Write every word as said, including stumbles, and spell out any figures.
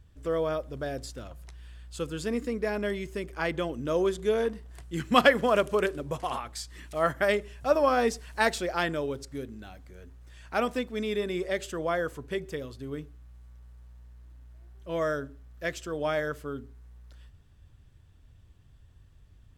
throw out the bad stuff. So if there's anything down there you think I don't know is good, you might want to put it in a box, all right? Otherwise, actually, I know what's good and not good. I don't think we need any extra wire for pigtails, do we? Or extra wire for